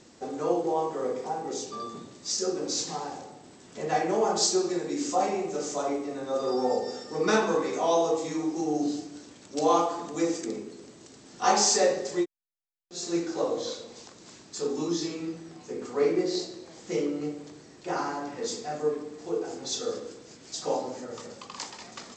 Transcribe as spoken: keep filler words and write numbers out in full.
I'm no longer a congressman, still going to smile. And I know I'm still going to be fighting the fight in another role. Remember me, all of you who walk with me. I said three close to losing the greatest thing God has ever put on this earth. It's called America.